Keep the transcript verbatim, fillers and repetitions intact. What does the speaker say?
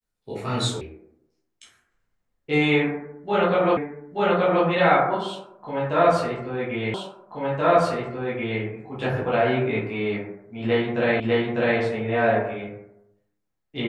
o falso. Eh, bueno, Carlos, bueno, Carlos, mira, vos comentabas esto de que, comentabas esto de que escuchaste por ahí que, que Milei trae, Milei trae esa idea de que